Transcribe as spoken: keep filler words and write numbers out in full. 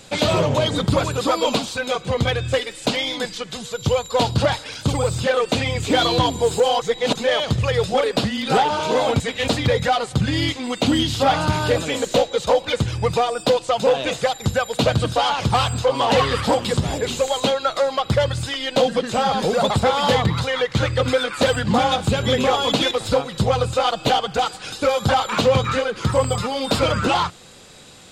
We press the revolution, a premeditated scheme. Introduce a drug called crack to us ghetto teens. Cattle off of raws and now play of what it be like. Ruins it and see they got us bleeding with three strikes. Can't seem to focus, hopeless with violent thoughts. I wrote this, got these devils petrified, hiding from my hocus pocus. And so I learned to earn my currency in overtime. Overtime, clearly click a military mind. May God forgive us, so we dwell inside a paradox. Thugged out and drug dealing from the room to the block.